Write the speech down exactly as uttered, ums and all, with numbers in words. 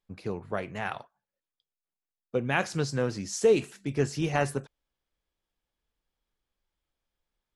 him killed right now. But Maximus knows he's safe because he has the